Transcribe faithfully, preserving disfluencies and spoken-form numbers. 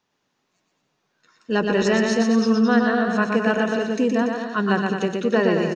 La presència musulmana va quedar reflectida amb l'arquitectura d'edificis.